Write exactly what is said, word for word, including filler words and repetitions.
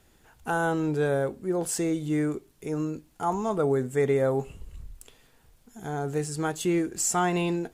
and uh, we'll see you in another video. Uh, this is Matthew signing